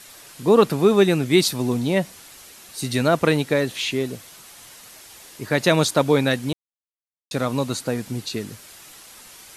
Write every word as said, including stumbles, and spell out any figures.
Город вывален весь в луне, седина проникает в щели. И хотя мы с тобой на дне, все равно достают метели.